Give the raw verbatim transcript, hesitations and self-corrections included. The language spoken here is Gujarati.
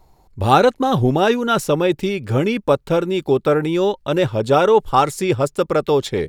ભારતમાં હુમાયુના સમયથી ઘણી પથ્થરની કોતરણીઓ અને હજારો ફારસી હસ્તપ્રતો છે.